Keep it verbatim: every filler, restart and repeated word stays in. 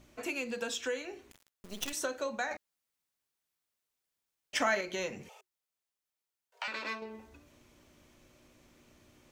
Biting into the string. Did you circle back? Try again.